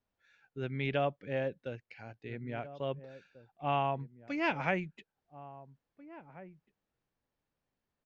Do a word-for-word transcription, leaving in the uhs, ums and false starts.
the meetup at the goddamn yacht club. Um, but yeah, I. Um, but yeah, I.